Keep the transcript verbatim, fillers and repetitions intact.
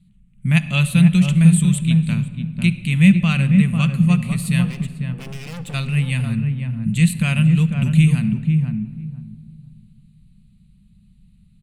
ਮੈਂ ਅਸੰਤੁਸ਼ਟ ਮਹਿਸੂਸ ਕੀਤਾ ਕਿ ਕਿਵੇਂ ਭਾਰਤ ਦੇ ਵੱਖ-ਵੱਖ ਹਿੱਸਿਆਂ ਵਿੱਚ ਚੱਲ ਰਹੀਆਂ ਹਨ, ਜਿਸ ਕਾਰਨ ਲੋਕ ਦੁਖੀ ਹਨ।